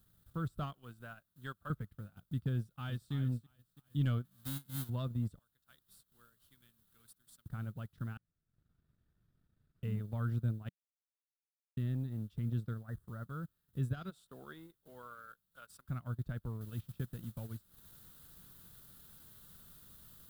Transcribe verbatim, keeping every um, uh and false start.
first thought was that you're perfect for that, because I assumed, you know, you love these archetypes where a human goes through some kind of like traumatic, a larger than life sin and changes their life forever. Is that a story or uh, some kind of archetype or relationship that you've always?